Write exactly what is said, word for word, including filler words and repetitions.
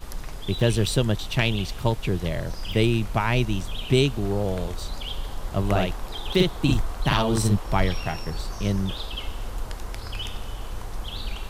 because there's so much Chinese culture there, they buy these big rolls of like fifty thousand firecrackers in